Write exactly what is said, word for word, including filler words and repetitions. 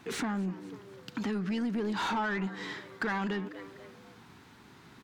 from the really, really hard ground of